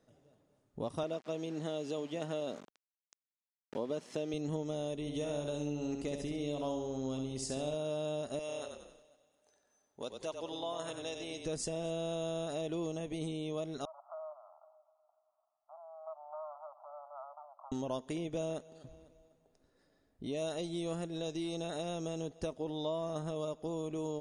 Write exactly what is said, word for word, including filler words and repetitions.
وخلق منها زوجها وبث منهما رجالا كثيرا ونساء واتقوا الله الذي تساءلون به والأرحام رقيبا يا أيها الذين آمنوا اتقوا الله وقولوا